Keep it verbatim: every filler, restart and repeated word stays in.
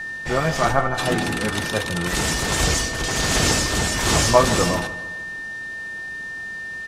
To be honest, I haven't hated every second of this. I've moaned a lot.